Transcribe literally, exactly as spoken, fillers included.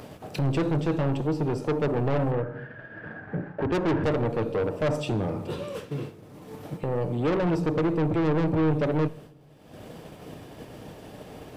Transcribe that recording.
încet, încet am început să descoper un om cu totul fermecător, fascinant. Eu l-am descoperit în primul rând prin intermediul